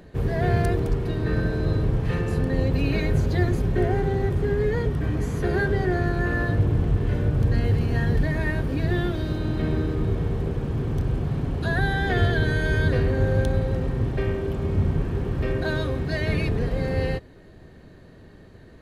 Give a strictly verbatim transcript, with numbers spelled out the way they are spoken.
So maybe it's just better if you let me sum it up. Baby, I love you. Oh, oh baby.